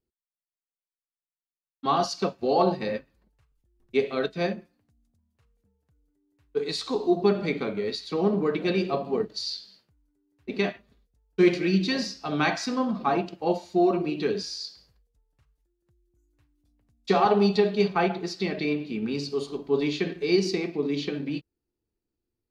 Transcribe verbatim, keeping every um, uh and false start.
मास का बॉल है, ये अर्थ है, तो इसको ऊपर फेंका गया, इज थ्रोन वर्टिकली अपवर्ड्स, ठीक है। So it reaches a maximum height of four meters. चार मीटर की हाइट इसने अटेन की, मींस उसको पोजीशन ए से पोजीशन बी